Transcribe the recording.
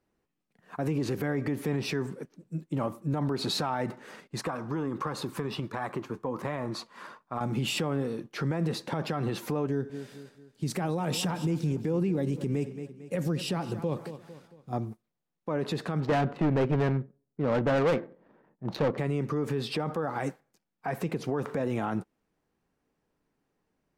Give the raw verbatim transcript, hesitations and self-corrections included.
I think he's a very good finisher, you know, numbers aside. He's got a really impressive finishing package with both hands. Um, he's shown a tremendous touch on his floater. He's got a lot of shot-making ability, right? He can make every shot in the book. Um, but it just comes down to making them, you know, at a better rate. And so can he improve his jumper? I, I think it's worth betting on.